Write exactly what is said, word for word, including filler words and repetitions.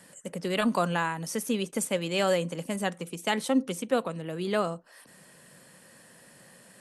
que tuvieron con la, no sé si viste ese video de inteligencia artificial. Yo en principio cuando lo vi lo